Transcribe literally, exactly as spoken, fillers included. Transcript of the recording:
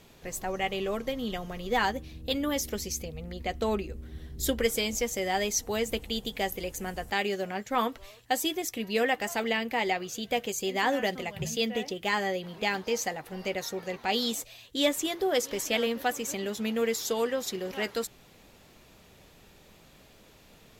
restaurar el orden y la humanidad en nuestro sistema inmigratorio. Su presencia se da después de críticas del exmandatario Donald Trump. Así describió la Casa Blanca a la visita que se da durante la creciente llegada de inmigrantes a la frontera sur del país y haciendo especial énfasis en los menores solos y los retos